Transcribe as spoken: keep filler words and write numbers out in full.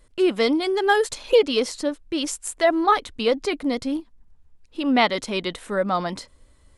Even in the most hideous of beasts there might be a dignity. He meditated for a moment.